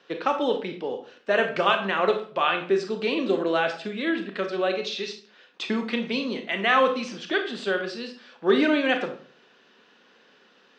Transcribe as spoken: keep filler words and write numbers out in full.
A couple of people that have gotten out of buying physical games over the last two years because they're like, it's just too convenient. And now with these subscription services where you don't even have to